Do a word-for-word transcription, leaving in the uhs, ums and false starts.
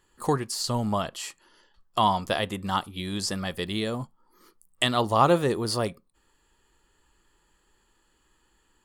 recorded so much um, that I did not use in my video. And a lot of it was like